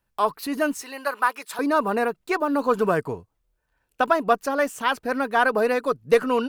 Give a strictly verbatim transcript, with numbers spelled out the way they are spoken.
Oxygen cylinder बाँकी छैन भनेर के भन्न खोज्नुभएको? तपाईँ बच्चालाई सास फेर्न गाह्रो भइरहेको देख्नुहुन्न?